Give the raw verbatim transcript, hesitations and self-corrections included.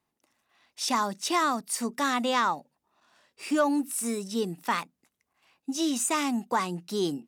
小巧出嫁了，向子引发，衣衫关紧，